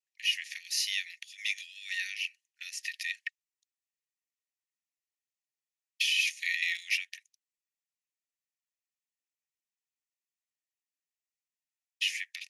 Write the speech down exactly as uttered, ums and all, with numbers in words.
Je vais faire aussi mon premier gros voyage, là, cet été. Je vais au Japon. Je vais partir